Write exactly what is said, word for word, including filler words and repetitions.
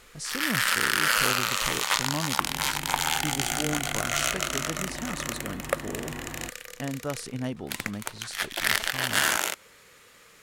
A similar story is told of the poet Simonides, who was warned by a spectre that his house was going to fall, and thus enabled to make his escape to the town.